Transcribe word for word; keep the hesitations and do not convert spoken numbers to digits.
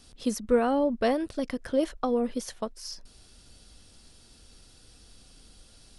His brow bent like a cliff over his thoughts.